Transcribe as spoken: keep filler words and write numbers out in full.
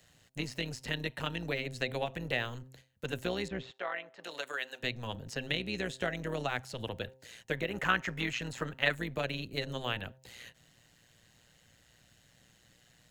These things tend to come in waves. They go up and down. But the Phillies are starting to deliver in the big moments, and maybe they're starting to relax a little bit. They're getting contributions from everybody in the lineup.